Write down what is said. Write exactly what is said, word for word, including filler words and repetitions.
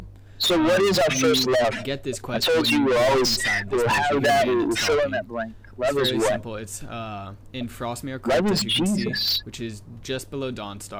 So what is our first love? Get this question. I told you we'll always we'll have that, we'll fill in that blank. Love is what? Very simple. It's uh, in Frostmere Crypt, as you can see, which is just below Dawnstar.